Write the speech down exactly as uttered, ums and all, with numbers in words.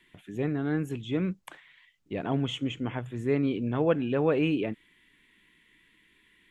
محفزاني ان انا انزل جيم، يعني او مش مش محفزاني ان هو اللي هو ايه يعني.